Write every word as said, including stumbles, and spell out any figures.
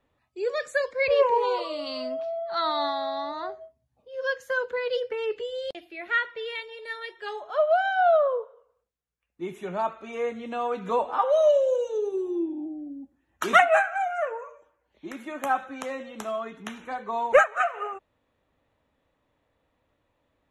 You look so pretty, Pink. Aww. You look so pretty, baby. If you're happy and you know it, go awoo. If you're happy and you know it, go awoo. If, if you're happy and you know it, Mika, go